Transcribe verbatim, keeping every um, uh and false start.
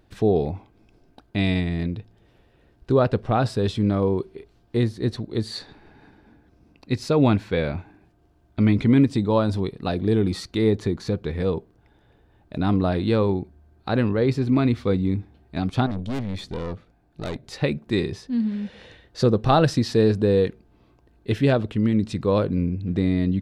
full. And throughout the process, you know, it's it's it's it's so unfair. I mean, community gardens were like literally scared to accept the help. And I'm like, yo, I didn't raise this money for you, and I'm trying to give you stuff. Like, take this. Mm-hmm. So the policy says that if you have a community garden, then you